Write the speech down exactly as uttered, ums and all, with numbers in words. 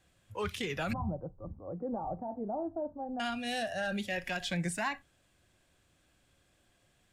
Okay, dann machen wir das doch so. Genau, Kathi Laufer ist mein Name. Ähm, ich hatte gerade schon gesagt,